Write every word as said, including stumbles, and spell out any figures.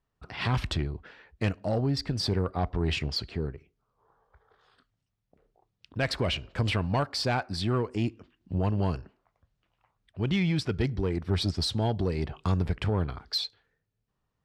have to, and always consider operational security. Next question comes from Mark Sat zero eight one one. When do you use the big blade versus the small blade on the Victorinox?